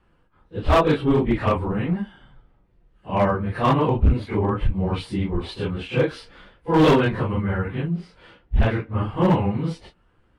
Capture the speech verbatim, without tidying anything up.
The topics we will be covering are Meccano opens door to more seaward stimulus checks for low-income Americans, Patrick Mahomes